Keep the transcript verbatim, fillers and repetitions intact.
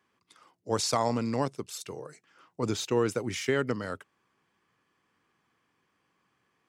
or Solomon Northup's story, or the stories that we shared in America.